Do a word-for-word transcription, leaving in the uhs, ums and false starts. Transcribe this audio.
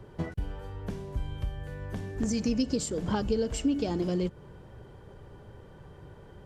जी TV के show भाग्य लक्ष्मी के आने वाले